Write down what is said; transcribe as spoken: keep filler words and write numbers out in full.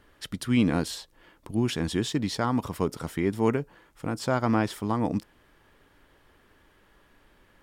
It's Between Us. Broers en zussen die samen gefotografeerd worden vanuit Sarah Mai's verlangen om